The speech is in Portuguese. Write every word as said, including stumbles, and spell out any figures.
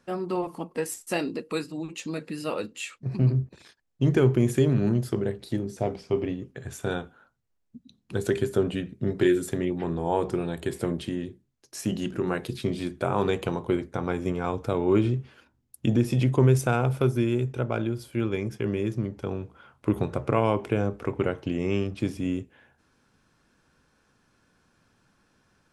andou acontecendo depois do último episódio? Então, eu pensei muito sobre aquilo, sabe? Sobre essa, essa questão de empresa ser meio monótona, na questão de seguir para o marketing digital, né? Que é uma coisa que está mais em alta hoje. E decidi começar a fazer trabalhos freelancer mesmo, então, por conta própria, procurar clientes e